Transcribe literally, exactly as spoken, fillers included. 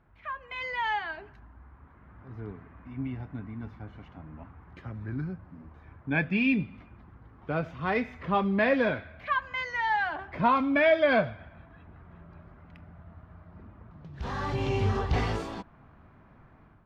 Kamille! Also, irgendwie hat Nadine das falsch verstanden, wa? Kamille? Nadine! Das heißt Kamelle! Kamille! Kamelle!